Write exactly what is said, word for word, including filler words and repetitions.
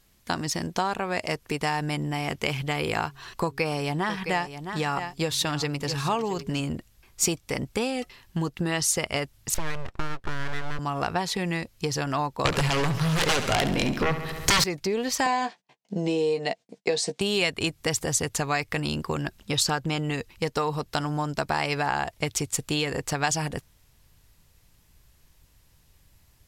vaikuttamisen tarve, että pitää mennä ja tehdä ja kokea ja nähdä. Kokea ja, nähdä. ja jos se on se, mitä sä haluat, niin sitten teet. Mutta myös se, että se on ok lomalla väsynyt ja se on ok tehdä lomalla jotain niin kuin tosi tylsää. Niin jos sä tiedät itsestäsi, että sä vaikka niin kun, jos sä oot mennyt ja touhottanut monta päivää, että sit sä tiedät, että sä väsähdät